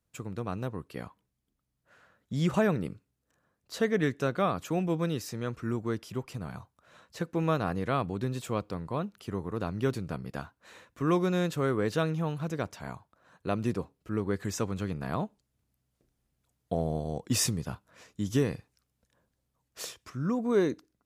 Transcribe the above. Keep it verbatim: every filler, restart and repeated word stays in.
조금 더 만나볼게요. 이화영님, 책을 읽다가 좋은 부분이 있으면 블로그에 기록해놔요. 책뿐만 아니라 뭐든지 좋았던 건 기록으로 남겨둔답니다. 블로그는 저의 외장형 하드 같아요. 람디도 블로그에 글 써본 적 있나요? 어, 있습니다. 이게 블로그에